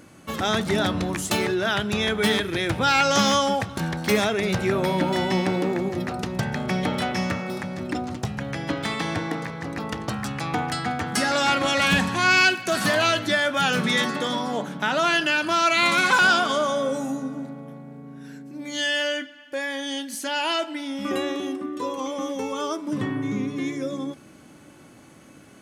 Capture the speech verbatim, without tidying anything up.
Hay amor si en la nieve resbalo, ¿qué haré yo? Y a los árboles altos se los lleva el viento, a los enamorados ni el pensamiento.